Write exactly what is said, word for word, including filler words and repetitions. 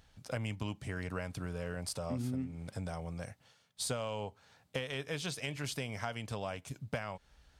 I mean, Blue Period ran through there and stuff, mm-hmm. and, and that one there. So it, it's just interesting having to like bounce